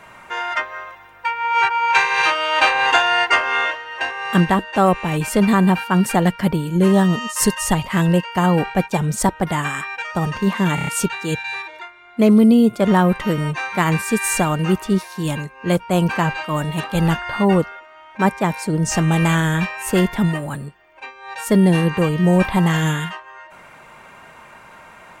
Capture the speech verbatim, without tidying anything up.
อันดับต่อไปเส้นทางรับฟังสารคดีเรื่องสุดสายทางเลขเก้าประจำสัปดาห์ตอนที่ห้าสิบเจ็ดในมื้อนี้จะเล่าถึงการซิดสอนวิธีเขียนและแต่งกาบกรให้แก่นักโทษมาจากศูนย์สัมมนาเสถมวนเสนอโดยโมทนา